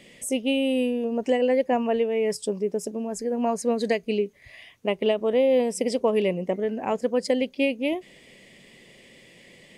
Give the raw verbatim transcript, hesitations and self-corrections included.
ଆସିକି ମୋତେ ଲାଗିଲା ଯେ କାମବାଲି ଭାଇ ଆସିଛନ୍ତି ତ ସେବେ ମୁଁ ଆସିକି ତାଙ୍କ ମାଉସୀ ମାଉସୀ ଡାକିଲି ଡାକିଲା ପରେ ସେ କିଛି କହିଲେନି ତାପରେ ଆଉ ଥରେ ପଚାରିଲି କିଏ କିଏ